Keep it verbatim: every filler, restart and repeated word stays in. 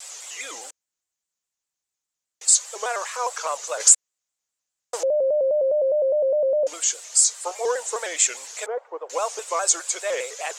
you, no matter how complex solutions. For more information, connect with a wealth advisor today at